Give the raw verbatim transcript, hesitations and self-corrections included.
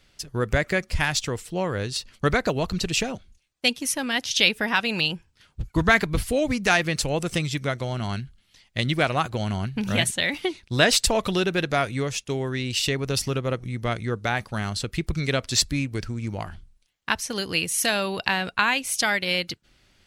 Rebecca Castro Flores. Rebecca, welcome to the show. Thank you so much, Jay, for having me. Rebecca, before we dive into all the things you've got going on, and you've got a lot going on, right? Yes, sir. Let's talk a little bit about your story. Share with us a little bit about your background so people can get up to speed with who you are. Absolutely. So um, I started